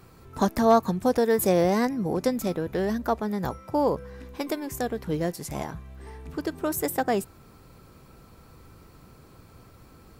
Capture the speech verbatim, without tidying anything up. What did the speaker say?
버터와 건포도를 제외한 모든 재료를 한꺼번에 넣고 핸드믹서로 돌려주세요. 푸드 프로세서가 있...